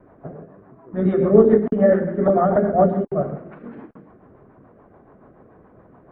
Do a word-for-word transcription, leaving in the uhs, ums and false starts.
मेरी अप्रोच इतनी है कि मैं वहां तक पहुंच नहीं पाता।